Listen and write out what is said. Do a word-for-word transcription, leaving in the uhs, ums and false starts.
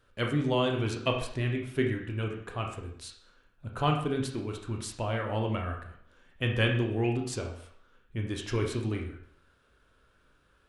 Every line of his upstanding figure denoted confidence, a confidence that was to inspire all America, and then the world itself, in this choice of leader.